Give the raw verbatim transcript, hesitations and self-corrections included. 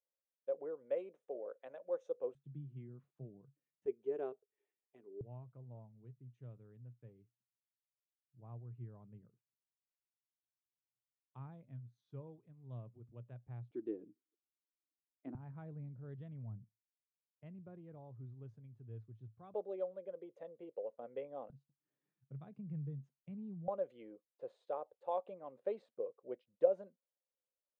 that we're made for and that we're supposed to be here for, to get up and walk along with each other in the faith while we're here on the earth. I am so in love with what that pastor did, and I highly encourage anyone, anybody at all who's listening to this, which is probably only going to be ten people if I'm being honest, but if I can convince any one of you to stop talking on Facebook, which doesn't